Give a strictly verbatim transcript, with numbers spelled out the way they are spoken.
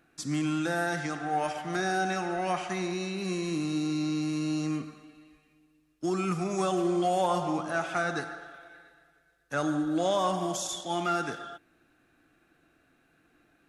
بسم الله الرحمن الرحيم قل هو الله أحد الله الصمد